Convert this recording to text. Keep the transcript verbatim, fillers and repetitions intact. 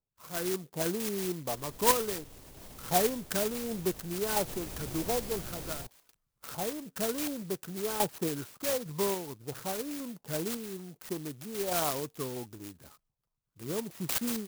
חיים קלים במכולת, חיים קלים בקנייה של כדורגל חדש, חיים קלים בקנייה של סקייטבורד, וחיים קלים כשמגיע האוטו גלידה. ביום שישי